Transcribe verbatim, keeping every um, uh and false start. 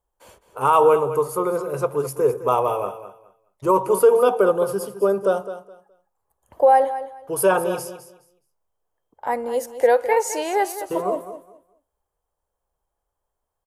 Ah, bueno, entonces solo esa esa pusiste. Va, va, va. Yo puse una, pero no sé si cuenta. ¿Cuál? Puse anís. Anís, creo que sí, es ¿Sí, como... no?